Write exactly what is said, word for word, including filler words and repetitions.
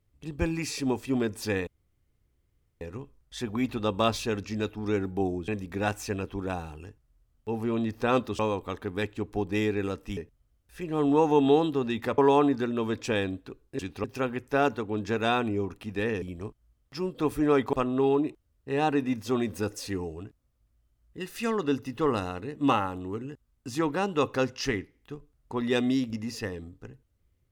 il bellissimo fiume Zero, seguito da basse arginature erbose di grazia naturale, ove ogni tanto trova qualche vecchio podere latino, fino al nuovo mondo dei capoloni del Novecento, e si trova traghettato con gerani e orchidee, giunto fino ai pannoni e aree di zonizzazione. Il fiolo del titolare, Manuel, sgiogando a calcetto con gli amici di sempre,